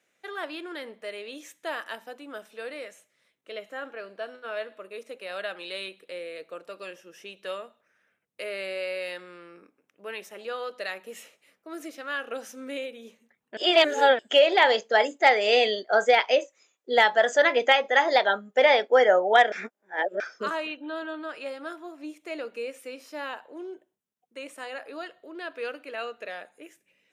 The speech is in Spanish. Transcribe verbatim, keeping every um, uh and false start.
La vi en una entrevista a Fátima Flores que le estaban preguntando, a ver, porque viste que ahora Milei eh, cortó con el Yuyito. Eh, bueno, y salió otra, que es, ¿cómo se llama? Rosemary. Iremson, que es la vestuarista de él. O sea, es la persona que está detrás de la campera de cuero, guarda. Ay, no, no, no. Y además vos viste lo que es ella, un desagrado, igual una peor que la otra. Es